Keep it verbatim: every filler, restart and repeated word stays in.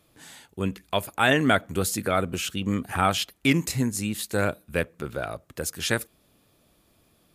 Und auf allen Märkten, du hast sie gerade beschrieben, herrscht intensivster Wettbewerb. Das Geschäft